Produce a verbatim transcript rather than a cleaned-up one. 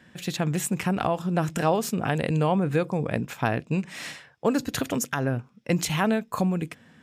Wissen kann auch nach draußen eine enorme Wirkung entfalten. Und es betrifft uns alle. Interne Kommunikation.